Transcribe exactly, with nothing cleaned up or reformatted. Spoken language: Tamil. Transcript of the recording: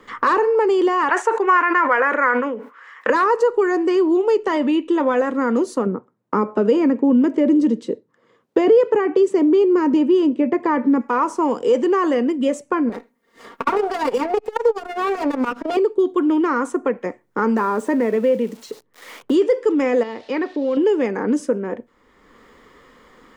அரண்மனையில அரசகுமாரனா வளர்றானும் ராஜ குழந்தை ஊமைத்தாய் வீட்டுல வளர்றானும் சொன்னான். அப்பவே எனக்கு உண்மை தெரிஞ்சிருச்சு. பெரிய பிராட்டி செம்பியன் மாதேவி என்கிட்ட காட்டின பாசம் எதனாலன்னு கெஸ் பண்ணேன். அவங்க என்னைக்காவது ஒரு நாள் என்னை மகளேன்னு கூப்பிடணும்னு ஆசைப்பட்டேன். அந்த ஆசை நிறைவேறிடுச்சு. இதுக்கு மேல எனக்கு ஒண்ணு வேணான்னு சொன்னாரு.